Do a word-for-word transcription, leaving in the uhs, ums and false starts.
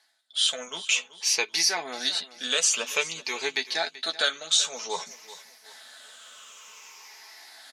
Son look, sa bizarrerie, laissent la famille de Rebecca totalement sans voix.